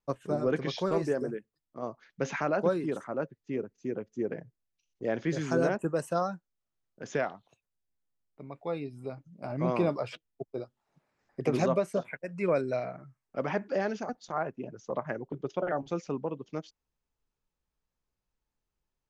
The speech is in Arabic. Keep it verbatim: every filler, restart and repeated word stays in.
طب فاهم، وبوريك تبقى الشيطان كويس بيعمل ده. ايه. اه بس حلقاته كتيره، كويس. حلقاته كتيره كتيره كتيره يعني. يعني في الحلقة سيزونات بتبقى ساعة؟ ساعه. طب ما كويس ده، يعني ممكن اه ابقى اشوفه كده. انت بتحب بالظبط. بس الحاجات دي ولا؟ أنا بحب يعني ساعات وساعات يعني الصراحه، يعني كنت بتفرج على مسلسل برضه في نفس